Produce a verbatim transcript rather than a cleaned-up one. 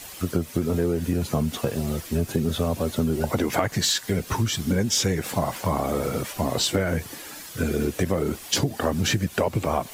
begynder at lave alle de her stamtræer og de her ting, og så arbejde sådan lidt. Og det er jo faktisk pudsigt med den sag fra, fra, fra Sverige. Det var jo to, der nu siger vi dobbeltdrab